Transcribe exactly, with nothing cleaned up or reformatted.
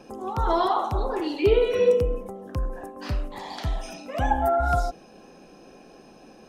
Oh, Lily.